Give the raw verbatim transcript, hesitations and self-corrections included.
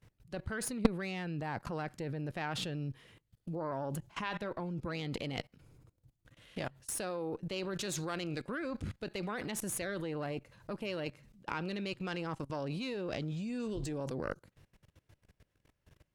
the person who ran that collective in the fashion world had their own brand in it. Yeah. So they were just running the group, but they weren't necessarily like, okay, like I'm going to make money off of all you and you will do all the work.